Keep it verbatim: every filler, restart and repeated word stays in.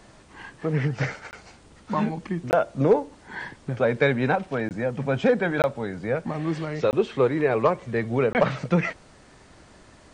M-am oprit. Da, nu? Da. Ai terminat poezia? După ce ai terminat poezia, s-a dus Florin, a luat de gură patru.